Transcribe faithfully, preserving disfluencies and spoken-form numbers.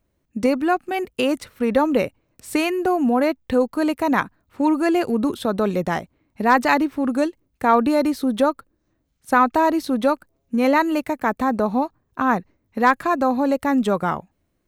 Development ᱮᱡ freedom ᱨᱮ ᱥᱮᱱ ᱫᱚ ᱢᱚᱬᱮ ᱴᱷᱟᱹᱣᱠᱟᱹ ᱞᱮᱠᱟᱱᱟᱜ ᱯᱷᱩᱨᱜᱟᱹᱞᱮ ᱩᱫᱩᱜ ᱥᱚᱫᱚᱨ ᱞᱮᱫᱟᱭ ᱺ ᱨᱟᱡᱽᱟᱹᱨᱤ ᱯᱷᱩᱨᱜᱟᱹᱞ, ᱠᱟᱹᱣᱰᱤᱟᱹᱨᱤ ᱥᱩᱡᱚᱠ, ᱥᱟᱣᱛᱟᱹᱨᱤ ᱥᱩᱡᱚᱠ, ᱧᱮᱞᱟᱱ ᱞᱮᱠᱟ ᱠᱟᱛᱷᱟ ᱫᱚᱦᱚ ᱟᱨ ᱨᱟᱠᱷᱟ ᱫᱚᱦᱚ ᱞᱮᱠᱟᱱ ᱡᱚᱜᱟᱣ ᱾